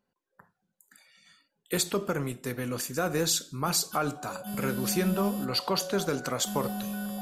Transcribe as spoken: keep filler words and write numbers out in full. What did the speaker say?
Esto permite velocidades más alta, reduciendo los costes del transporte.